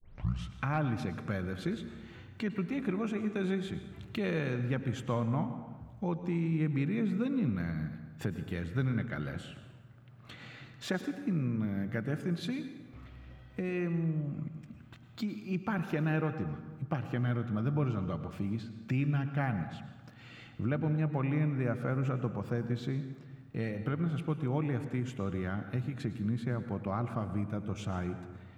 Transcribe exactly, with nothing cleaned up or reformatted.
άλλης εκπαίδευσης και του τι ακριβώς έχετε ζήσει. Και διαπιστώνω ότι οι εμπειρίες δεν είναι θετικές, δεν είναι καλές. Σε αυτή την κατεύθυνση ε, και υπάρχει ένα ερώτημα. Υπάρχει ένα ερώτημα, δεν μπορείς να το αποφύγεις. Τι να κάνεις? Βλέπω μια πολύ ενδιαφέρουσα τοποθέτηση. Ε, πρέπει να σας πω ότι όλη αυτή η ιστορία έχει ξεκινήσει από το ΑΒ, το site,